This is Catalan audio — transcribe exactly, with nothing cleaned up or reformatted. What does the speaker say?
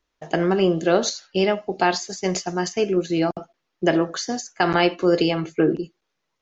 tan melindrós era ocupar-se sense massa il·lusió de luxes que mai podrien fruir.